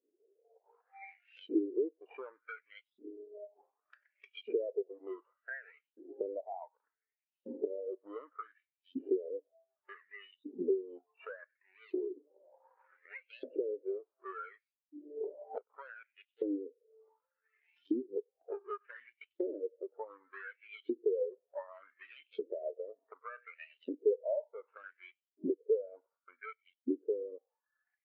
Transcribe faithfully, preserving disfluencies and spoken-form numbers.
To perform fitness, the strap will be moved forward in the housing. Now, if you increase the strap, it moves the strap forward. What that changes is the clearance between, excuse me, it changes the clearance between the edges of the blade on the exit housing, compressor housing. It also changes the clearance and distance between